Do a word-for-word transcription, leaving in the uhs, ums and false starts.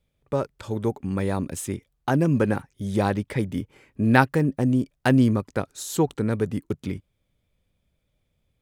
ꯊꯧꯗꯣꯛ ꯃꯌꯥꯝ ꯑꯁꯤ ꯑꯅꯝꯕꯅ ꯌꯥꯔꯤꯈꯩꯗꯤ ꯅꯥꯀꯟ ꯑꯅꯤ ꯑꯅꯤꯃꯛꯇ ꯁꯣꯛꯇꯅꯕꯗꯤ ꯎꯠꯂꯤ꯫